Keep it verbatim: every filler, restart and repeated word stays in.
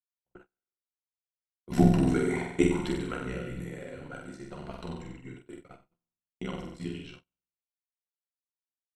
Vous pouvez écouter de manière linéaire ma visite en partant du lieu de départ et en vous dirigeant